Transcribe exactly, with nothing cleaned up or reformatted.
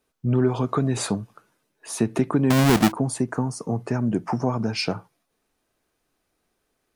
Nous le reconnaissons, cette économie a des conséquences en termes de pouvoir d'achat.